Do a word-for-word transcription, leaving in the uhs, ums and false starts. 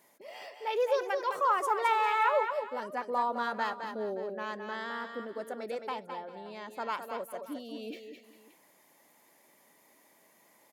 ในที่สุดมันก็ขอฉันแล้วหลังจากรอมาแบบโหนานมากคุณนึกว่าจะไม่ได้แต่งแล้วเนี่ยสละโสดสักที